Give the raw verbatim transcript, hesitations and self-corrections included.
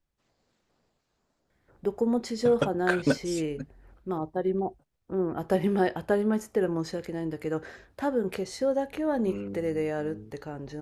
どこも地上波ない悲しし、い。まあ当たり前、うん、当たり前、当たり前っつったら申し訳ないんだけど、多分決勝だけはうー日テレでやるっん。て感じ